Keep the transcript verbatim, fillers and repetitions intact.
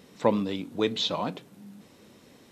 from the website